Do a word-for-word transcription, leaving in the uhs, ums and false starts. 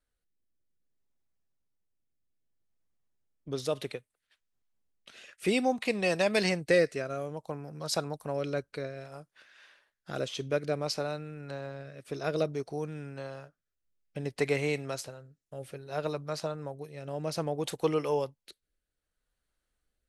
بالظبط كده. في ممكن نعمل هنتات، يعني أنا ممكن مثلا ممكن اقول لك آه، على الشباك ده مثلا آه، في الاغلب بيكون آه، من اتجاهين مثلا، او في الاغلب مثلا موجود، يعني هو مثلا موجود في كل الاوض.